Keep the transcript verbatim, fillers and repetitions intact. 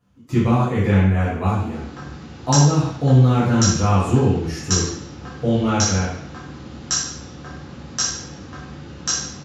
İttiba edenler var ya, Allah onlardan razı olmuştur. Onlar da